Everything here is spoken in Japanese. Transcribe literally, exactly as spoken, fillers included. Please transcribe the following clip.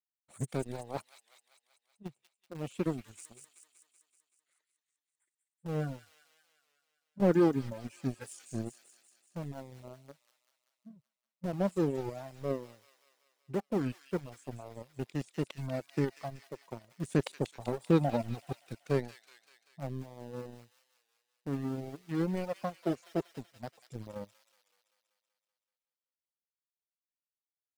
イタリアは面白いですよ。ええ、まあ、料理も美味しいですし、あの、まあ、まずはもう、どこ行ってもその歴史的な景観とか遺跡とかそういうのが残ってて、あの、そういう有名な観光スポットじゃなくても、